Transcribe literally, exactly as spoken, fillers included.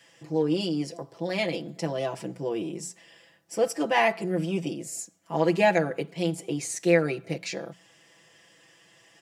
employees or planning to lay off employees. So let's go back and review these. Altogether, it paints a scary picture.